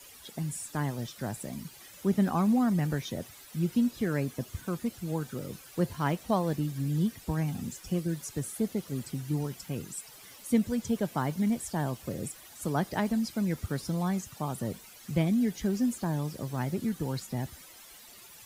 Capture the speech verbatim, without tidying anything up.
and stylish dressing. With an Armoire membership, you can curate the perfect wardrobe with high-quality, unique brands tailored specifically to your taste. Simply take a five-minute style quiz, select items from your personalized closet, then your chosen styles arrive at your doorstep